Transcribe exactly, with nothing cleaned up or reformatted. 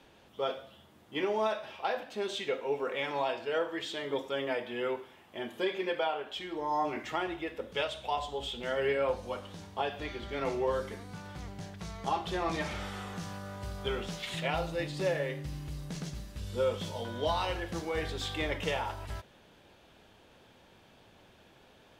But you know what? I have a tendency to overanalyze every single thing I do, and thinking about it too long and trying to get the best possible scenario of what I think is going to work. And I'm telling you, there's, as they say, there's a lot of different ways to skin a cat.